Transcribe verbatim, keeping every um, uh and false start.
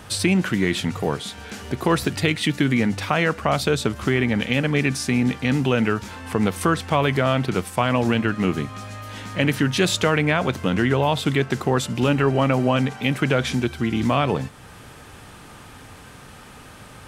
Scene Creation course, the course that takes you through the entire process of creating an animated scene in Blender from the first polygon to the final rendered movie. And if you're just starting out with Blender, you'll also get the course Blender one oh one Introduction to three D Modeling.